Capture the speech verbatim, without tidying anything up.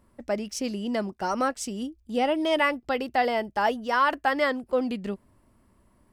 ಪರೀಕ್ಷೆಲಿ ನಮ್ ಕಾಮಾಕ್ಷಿ ಎರಡ್ನೇ ರ್ಯಾಂಕ್ ಪಡೀತಾಳೆ ಅಂತ ಯಾರ್ ತಾನೇ ಅನ್ಕೊಂಡಿದ್ರು?!